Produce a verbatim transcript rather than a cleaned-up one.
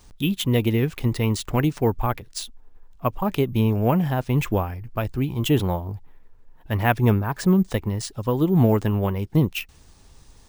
Each negative contains twenty-four pockets, a pocket being one half inch wide by three inches long, and having a maximum thickness of a little more than one eighth inch.